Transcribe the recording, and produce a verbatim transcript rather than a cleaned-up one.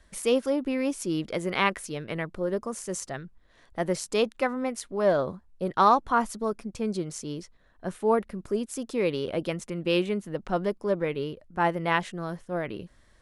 safely be received as an axiom in our political system that the state governments will, in all possible contingencies, afford complete security against invasions of the public liberty by the national authority.